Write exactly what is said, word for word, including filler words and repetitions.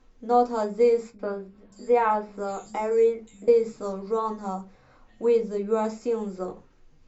Note this there's every run with your things.